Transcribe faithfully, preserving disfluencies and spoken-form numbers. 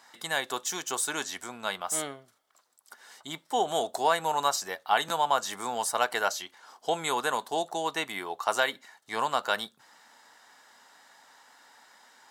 できないと躊躇する自分がいます、うん、一方もう怖いものなしでありのまま自分をさらけ出し、本名での投稿デビューを飾り、世の中に